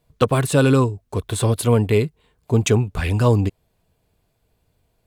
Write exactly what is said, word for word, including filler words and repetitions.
కొత్త పాఠశాలలో కొత్త సంవత్సరం అంటే కొంచెం భయంగా ఉంది.